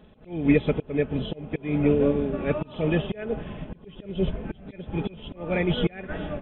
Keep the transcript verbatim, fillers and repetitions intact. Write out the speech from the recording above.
E essa também é a produção um bocadinho, é a produção deste ano. E depois temos os primeiros produtores que estão agora a iniciar,